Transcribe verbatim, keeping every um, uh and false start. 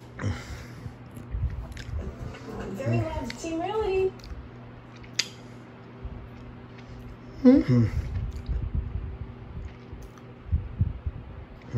Very loud to Team Reality. Mm-hmm.